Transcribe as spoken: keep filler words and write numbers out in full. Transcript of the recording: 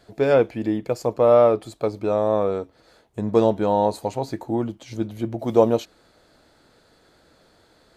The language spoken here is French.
Mon père, et puis il est hyper sympa, tout se passe bien, euh, il y a une bonne ambiance, franchement c'est cool, je vais, je vais beaucoup dormir.